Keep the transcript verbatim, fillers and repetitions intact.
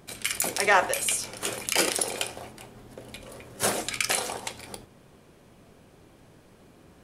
I got this.